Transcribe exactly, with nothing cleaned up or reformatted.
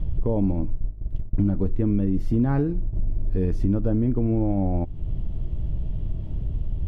como una cuestión medicinal, eh, sino también como